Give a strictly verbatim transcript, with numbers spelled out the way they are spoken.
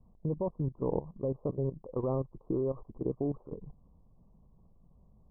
In the bottom drawer lay something that aroused the curiosity of all three.